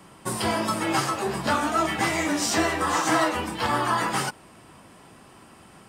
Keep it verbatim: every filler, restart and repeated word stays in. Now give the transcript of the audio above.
Don't be ashamed.